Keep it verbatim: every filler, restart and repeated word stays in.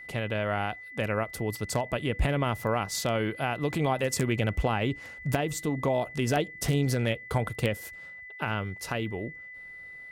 Canada uh, that are up towards the top. But yeah, Panama for us. So uh, looking like that's who we're going to play. They've still got, there's eight teams in that CONCACAF um, table.